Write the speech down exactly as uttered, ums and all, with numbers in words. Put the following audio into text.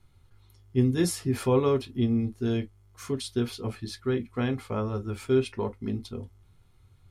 In this he followed in the footsteps of his great-grandfather, the first Lord Minto.